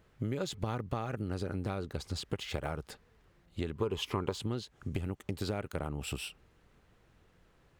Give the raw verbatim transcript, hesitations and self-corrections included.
مےٚ ٲس بار بار نظر انداز گژھنس پیٹھ شرارت ییٚلہ بہٕ ریسٹورینٹس منٛز بیہنک انتظار کران اوسس۔